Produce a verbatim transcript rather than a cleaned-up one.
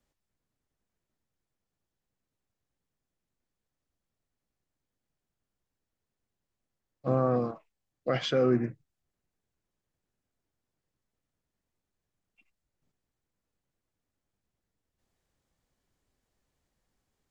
اه، وحشة أوي دي.